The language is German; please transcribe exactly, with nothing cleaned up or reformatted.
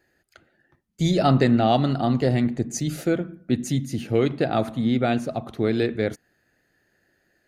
Die an den Namen angehängte Ziffer bezieht sich heute auf die jeweils aktuelle Version.